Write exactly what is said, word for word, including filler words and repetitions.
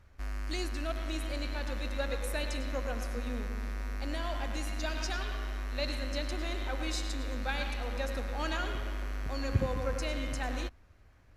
Please do not miss any part of it. We have exciting programs for you. And now at this juncture, ladies and gentlemen, I wish to invite our guest of honor, Honorable Protais Mitali.